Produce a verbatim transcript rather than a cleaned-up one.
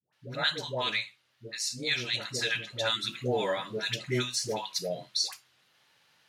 The mental body is usually considered in terms of an aura that includes thought forms.